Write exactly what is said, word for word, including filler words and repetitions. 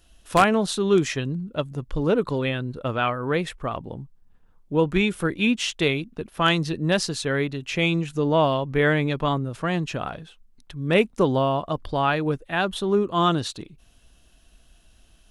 final solution of the political end of our race problem will be for each state that finds it necessary to change the law bearing upon the franchise to make the law apply with absolute honesty